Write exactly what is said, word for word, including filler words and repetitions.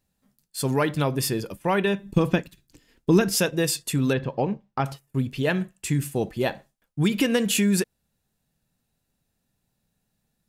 So right now this is a Friday, perfect. But let's set this to later on at three p m to four p m We can then choose